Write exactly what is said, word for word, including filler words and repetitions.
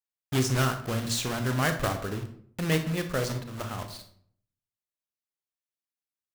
He is not going to surrender my property and make me a present of the house.